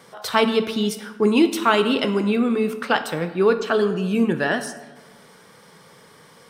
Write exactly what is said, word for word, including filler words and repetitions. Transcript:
tidy a piece. When you tidy and when you remove clutter, you're telling the universe,